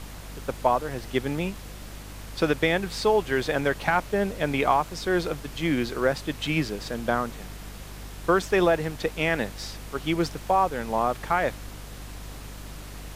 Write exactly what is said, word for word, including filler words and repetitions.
that the Father has given me?" So the band of soldiers and their captain and the officers of the Jews arrested Jesus and bound him. First they led him to Annas, for he was the father-in-law of Caiaphas.